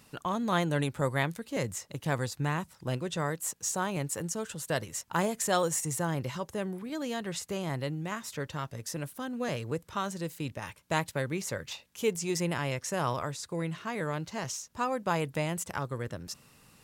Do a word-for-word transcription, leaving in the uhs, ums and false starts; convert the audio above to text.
an online learning program for kids. It covers math, language arts, science, and social studies. I X L is designed to help them really understand and master topics in a fun way with positive feedback. Backed by research, kids using I X L are scoring higher on tests, powered by advanced algorithms.